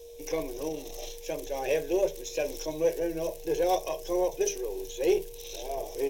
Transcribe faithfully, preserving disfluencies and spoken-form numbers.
Coming home, sometimes I have lost, but some come right round up this, up, come up this road, see? Oh.